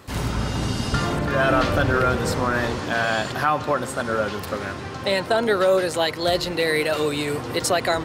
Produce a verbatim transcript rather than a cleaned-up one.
We're out on Thunder Road this morning. Uh, how important is Thunder Road to the program? And Thunder Road is like legendary to O U. It's like our